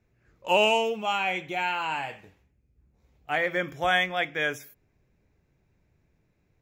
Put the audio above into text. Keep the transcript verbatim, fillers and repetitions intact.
Oh my God. I have been playing like this